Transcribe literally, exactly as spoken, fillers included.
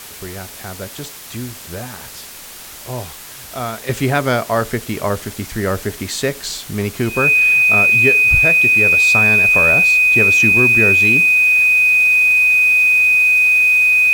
where you have to have that. Just do that. Oh, uh, if you have a R fifty, R fifty-three, R fifty-six Mini Cooper, uh, you, heck, if you have a Scion F R S, if you have a Subaru B R Z,